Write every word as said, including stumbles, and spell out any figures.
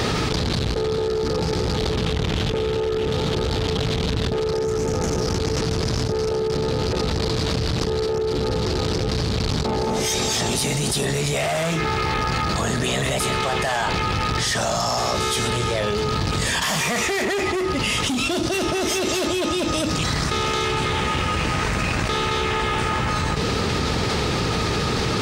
চলে যাই, বলবি এর গাছের পাতা সব চলে যাবে।